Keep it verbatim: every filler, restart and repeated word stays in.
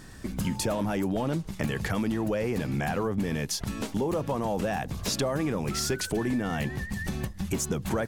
You tell them how you want them, and they're coming your way in a matter of minutes. Load up on all that, starting at only six forty-nine. It's the breakfast